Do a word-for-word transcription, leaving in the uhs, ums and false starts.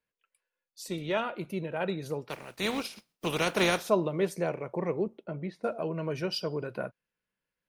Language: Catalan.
Si hi ha itineraris alternatius, podrà triar-se el de més llarg recorregut amb vista a una major seguretat.